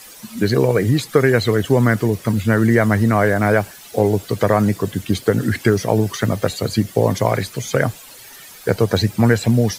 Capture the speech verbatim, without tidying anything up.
Ja silloin oli historia, se oli Suomeen tullut tämmöisenä ylijäämähinaajana ja ollut tota rannikkotykistön yhteysaluksena tässä Sipoon saaristossa ja, ja tota sit monessa muussa